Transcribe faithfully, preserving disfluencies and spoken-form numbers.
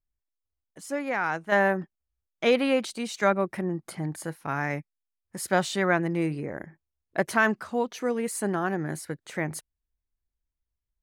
So, yeah, the A D H D struggle can intensify, especially around the new year, a time culturally synonymous with trans